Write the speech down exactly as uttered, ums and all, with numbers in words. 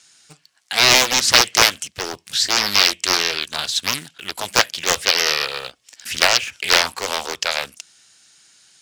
Alors, ça a été un petit peu repoussé. On a été dans la semaine. Le compère qui doit faire le filage est encore en retard.